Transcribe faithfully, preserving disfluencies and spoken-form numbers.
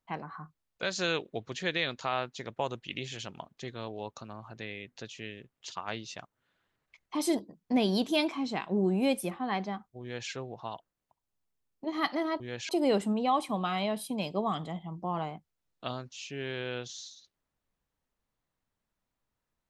猜了哈。但是我不确定它这个报的比例是什么，这个我可能还得再去查一下。它是哪一天开始啊？五月几号来着？五月十五号，那它那它五月十，这个有什么要求吗？要去哪个网站上报嘞？嗯，去